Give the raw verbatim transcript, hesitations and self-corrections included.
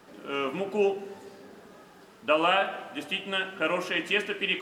в муку дала действительно хорошее тесто, перекладывая.